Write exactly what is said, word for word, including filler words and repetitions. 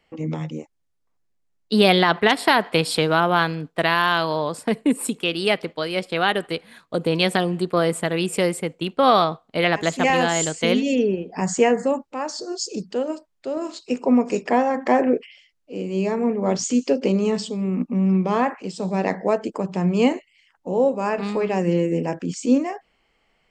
primaria. ¿Y en la playa te llevaban tragos? Si querías, te podías llevar o, te, o tenías algún tipo de servicio de ese tipo. ¿Era la playa Hacía privada del hotel? así, hacía dos pasos y todos, todos, es como que cada, cada, eh, digamos, lugarcito tenías un, un bar, esos bar acuáticos también, o bar Mm, fuera de, de la piscina,